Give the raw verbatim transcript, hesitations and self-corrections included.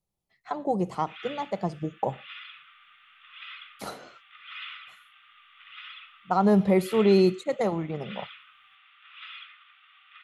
한 곡이 다 끝날 때까지 못 꺼. 나는 벨소리 최대 울리는 거.